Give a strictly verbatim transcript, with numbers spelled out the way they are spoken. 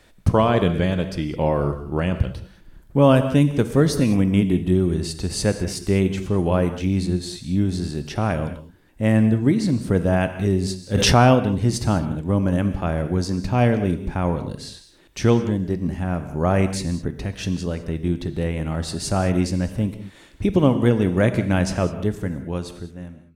pride and vanity are rampant. Well, I think the first thing we need to do is to set the stage for why Jesus uses a child. And the reason for that is a child in his time in the Roman Empire was entirely powerless. Children didn't have rights and protections like they do today in our societies, and I think people don't really recognize how different it was for them.